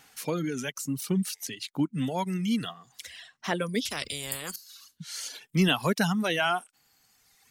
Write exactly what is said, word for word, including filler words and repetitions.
Folge sechsundfünfzig. Guten Morgen, Nina. Hallo, Michael. Nina, heute haben wir ja